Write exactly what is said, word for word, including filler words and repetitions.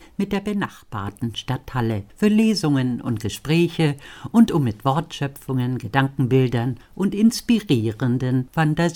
mit der benachbarten Stadthalle für Lesungen und Gespräche und um mit Wortschöpfungen, Gedankenbildern und inspirierenden Fantasien